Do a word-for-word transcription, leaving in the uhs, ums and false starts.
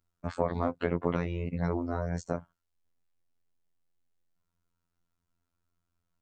forma, pero por ahí en alguna debe estar.